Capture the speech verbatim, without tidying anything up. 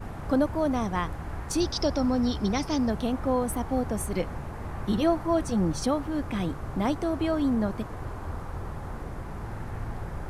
このコーナーは地域とともに皆さんの健康をサポートする医療法人消風会内藤病院の